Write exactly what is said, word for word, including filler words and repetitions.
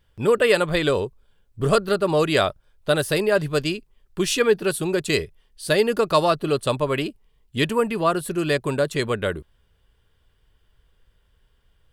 నూట ఎనభైలో, బృహద్రథ మౌర్య తన సైన్యాధిపతి పుష్యమిత్ర శుంగచే సైనిక కవాతులో చంపబడి, ఎటువంటి వారసుడు లేకుండా చేయబడ్డాడు.